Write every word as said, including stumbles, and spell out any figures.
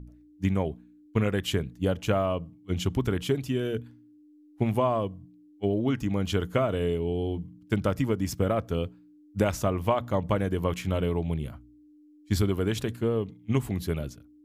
din nou, până recent. Iar ce a început recent e cumva o ultimă încercare, o tentativă disperată de a salva campania de vaccinare în România. Și se dovedește că nu funcționează.